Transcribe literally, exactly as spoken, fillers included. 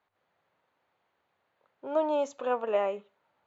ну не исправляй